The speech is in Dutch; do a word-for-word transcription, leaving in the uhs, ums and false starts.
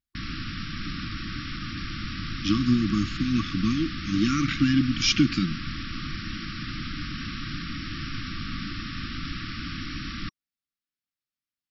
Zouden we bij vallen gebouw al jaren geleden moeten stutten.